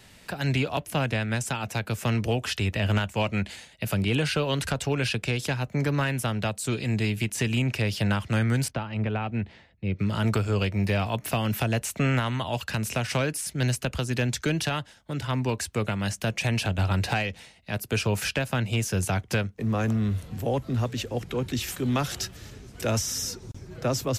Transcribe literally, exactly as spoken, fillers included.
an die Opfer der Messerattacke von Brokstedt erinnert worden. Evangelische und katholische Kirche hatten gemeinsam dazu in die Vizelin-Kirche nach Neumünster eingeladen. Neben Angehörigen der Opfer und Verletzten nahmen auch Kanzler Scholz, Ministerpräsident Günther und Hamburgs Bürgermeister Tschentscher daran teil. Erzbischof Stefan Hesse sagte: In meinen Worten habe ich auch deutlich gemacht, dass das, was